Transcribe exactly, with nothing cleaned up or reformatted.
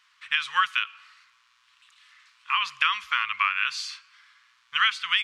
It was worth it. I was dumbfounded by this. The rest of the week,